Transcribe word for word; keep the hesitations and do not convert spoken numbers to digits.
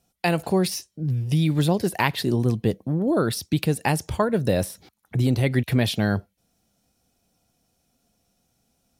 And of course, the result is actually a little bit worse because as part of this, the Integrity Commissioner